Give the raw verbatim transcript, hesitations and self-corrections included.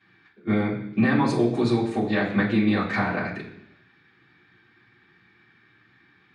Nem az okozók fogják meginni a kárát.